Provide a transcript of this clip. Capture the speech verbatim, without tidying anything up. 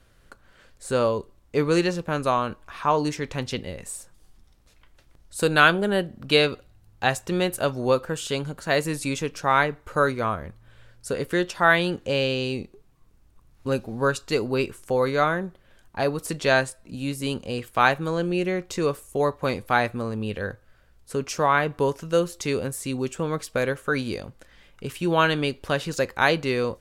So it really just depends on how loose your tension is. So now I'm going to give estimates of what crocheting hook sizes you should try per yarn. So if you're trying a like worsted weight four yarn, I would suggest using a five millimeter to a four point five millimeter. So try both of those two and see which one works better for you. If you want to make plushies like I do,